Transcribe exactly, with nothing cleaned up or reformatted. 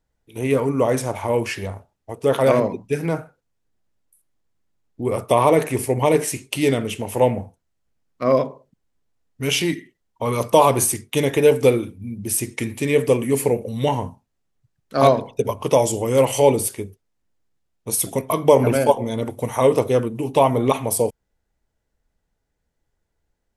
اللي هي قول له عايزها الحواوشي يعني، احط لك عليها حته اه. دهنه، ويقطعها لك يفرمها لك سكينه مش مفرمه. اه. ماشي. هو بيقطعها بالسكينه كده، يفضل بالسكينتين يفضل يفرم امها لحد ما اه. تبقى قطع صغيره خالص كده، بس تكون اكبر من تمام. الفرم يعني، بتكون حلاوتها كده بتدوق طعم اللحمه صافي.